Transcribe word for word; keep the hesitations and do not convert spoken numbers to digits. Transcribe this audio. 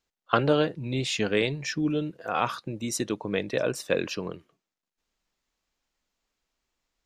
Andere Nichiren-Schulen erachten diese Dokumente als Fälschungen.